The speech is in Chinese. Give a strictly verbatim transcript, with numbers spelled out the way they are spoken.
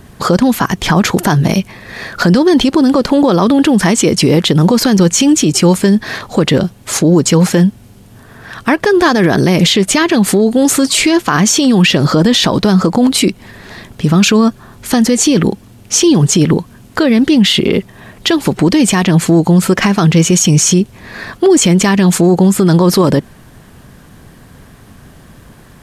合同法调处范围，很多问题不能够通过劳动仲裁解决，只能够算作经济纠纷或者服务纠纷。而更大的软类是家政服务公司缺乏信用审核的手段和工具，比方说犯罪记录、信用记录、个人病史，政府不对家政服务公司开放这些信息。目前家政服务公司能够做的